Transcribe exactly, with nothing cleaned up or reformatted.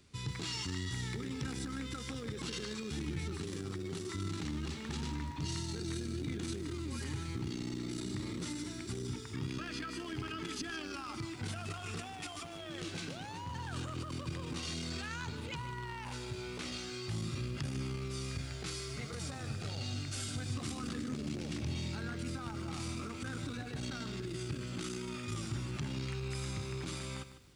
Un ringraziamento a voi che siete venuti questa sera per sentirci. Bacia a voi, Maravicella! Da Partenope! Grazie! Vi presento questo folle gruppo. Alla chitarra Roberto De Alessandris.